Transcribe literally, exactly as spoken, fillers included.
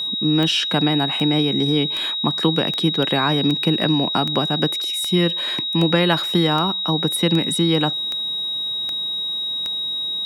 مش كمان الحماية اللي هي مطلوبة أكيد والرعاية من كل أم وأب، وقتها بتصير مبالغ فيها أو بتصير مأزية